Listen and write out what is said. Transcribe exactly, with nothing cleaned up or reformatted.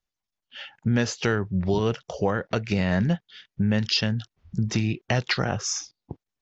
Mister Woodcourt again mentioned the address.